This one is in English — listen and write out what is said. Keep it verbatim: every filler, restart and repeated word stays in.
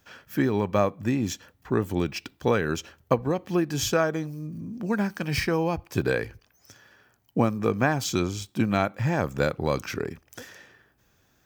feel about these privileged players abruptly deciding we're not going to show up today, when the masses do not have that luxury?